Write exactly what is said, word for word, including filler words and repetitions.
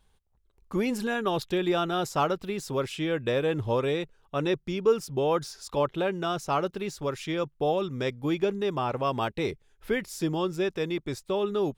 Queensland, ઓસ્ટ્રેલિયાના સાડત્રીસ વર્ષીય ડેરેન હોરે અને પીબલ્સ, બોર્ડર્સ, સ્કોટલેન્ડના સાડત્રીસ વર્ષીય પોલ મેકગુઇગનને મારવા માટે ફિટ્ઝસિમોન્સે તેની પિસ્તોલનો